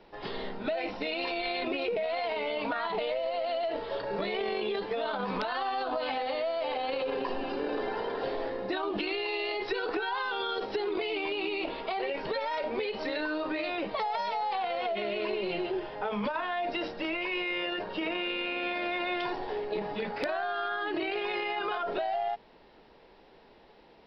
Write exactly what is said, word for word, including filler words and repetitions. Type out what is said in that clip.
may see me hang my head when you come my way. Don't get too close to me and expect me to behave. I might just steal a kiss if you come near my face.